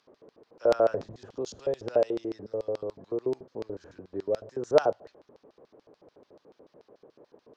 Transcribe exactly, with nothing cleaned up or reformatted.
ah, de discussões aí no grupos de WhatsApp,